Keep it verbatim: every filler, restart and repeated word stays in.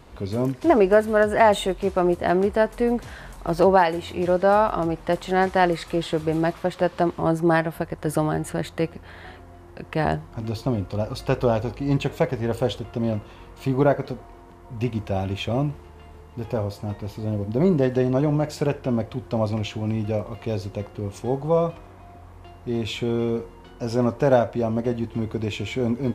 közöm. Nem igaz, mert az első kép, amit említettünk, az ovális iroda, amit te csináltál, és később én megfestettem, az már a fekete zománcfesték kell. Hát de azt nem én találtam, azt te találtad ki. Én csak feketére festettem ilyen figurákat digitálisan, de te használtad ezt az anyagot. De mindegy, de én nagyon megszerettem, meg tudtam azonosulni így a, a kezdetektől fogva, és ö, ezen a terápián, meg együttműködés és ön, ön